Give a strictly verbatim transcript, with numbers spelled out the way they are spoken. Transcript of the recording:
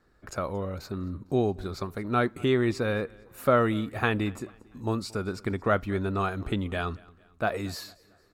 or some orbs or something. No, here is a furry-handed monster that's going to grab you in the night and pin you down. That is